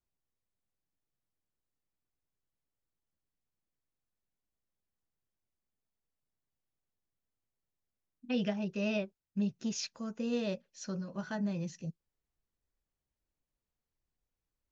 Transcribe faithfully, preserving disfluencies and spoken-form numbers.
海外で、メキシコで、その、わかんないですけど、